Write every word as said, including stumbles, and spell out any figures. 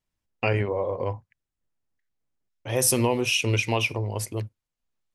ايوه اه. بحس ان هو مش مش مشروم اصلا.